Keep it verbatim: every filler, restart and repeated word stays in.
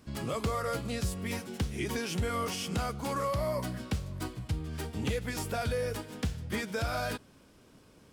Но город не спит, и ты жмешь на курок. Не пистолет, педаль.